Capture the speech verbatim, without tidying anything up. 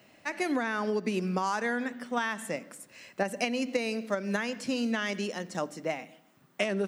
Second round will be modern classics. That's anything from nineteen ninety until today. And the